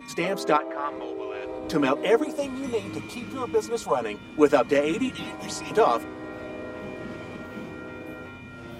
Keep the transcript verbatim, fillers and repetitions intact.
Stamps dot com mobile app to mail everything you need to keep your business running with up to eighty percent off.